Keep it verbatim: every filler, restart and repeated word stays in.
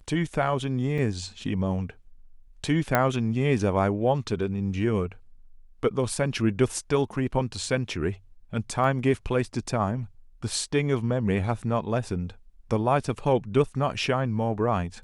Two thousand years, she moaned. Two thousand years have I wanted and endured. But though century doth still creep on to century, and time give place to time, the sting of memory hath not lessened, the light of hope doth not shine more bright.